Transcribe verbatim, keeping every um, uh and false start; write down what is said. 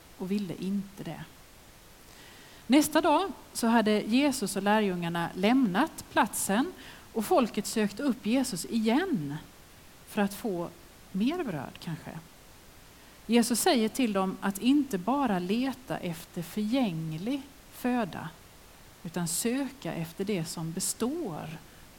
och ville inte det. Nästa dag så hade Jesus och lärjungarna lämnat platsen och folket sökte upp Jesus igen för att få mer bröd kanske. Jesus säger till dem att inte bara leta efter förgänglig föda utan söka efter det som består